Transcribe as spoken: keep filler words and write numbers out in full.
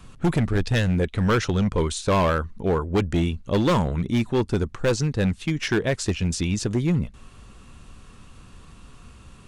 Who can pretend that commercial imposts are, or would be, alone equal to the present and future exigencies of the Union?